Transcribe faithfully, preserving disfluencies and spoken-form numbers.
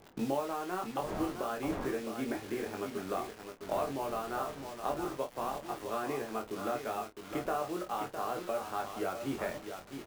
مولانا عبدالباری فرنگی مہدی رحمت اللہ اور مولانا ابوالوفا افغانی رحمت اللہ کا کتاب الآثار پر حاشیہ بھی ہے۔